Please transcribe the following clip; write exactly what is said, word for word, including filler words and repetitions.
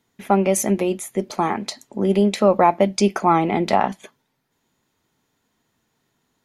A fungus invades the plant, leading to a rapid decline and death.